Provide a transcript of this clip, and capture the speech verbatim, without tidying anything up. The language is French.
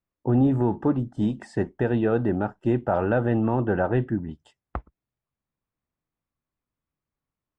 Au niveau politique, cette période est marquée par l'avènement de la République.